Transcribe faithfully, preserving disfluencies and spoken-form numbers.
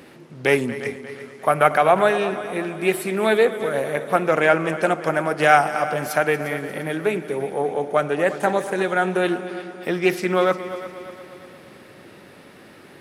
veinte. Cuando acabamos el, el diecinueve, pues es cuando realmente nos ponemos ya a pensar en el, en el veinte, o, o, o cuando ya estamos celebrando el, el diecinueve,